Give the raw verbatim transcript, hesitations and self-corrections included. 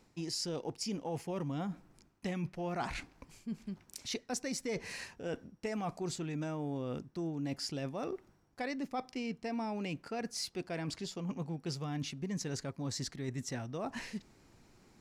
să obțin o formă temporar. Și asta este uh, tema cursului meu uh, To Next Level, care de fapt e tema unei cărți pe care am scris-o în urmă cu câțiva ani și bineînțeles că acum o să scriu ediția a doua.